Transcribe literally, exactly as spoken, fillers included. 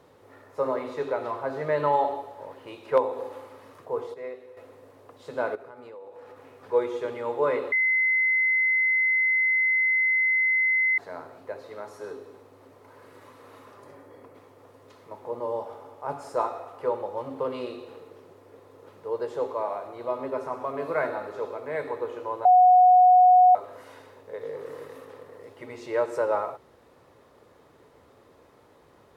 そのいっしゅうかんの初めの日、今日こうして主なる神をご一緒に覚えて感謝いたします。この暑さ、今日も本当にどうでしょうか、にばんめかさんばんめぐらいなんでしょうかね、今年の、えー、厳しい暑さが